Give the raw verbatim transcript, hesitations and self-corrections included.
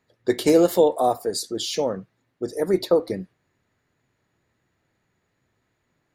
The caliphal office was shorn with every token.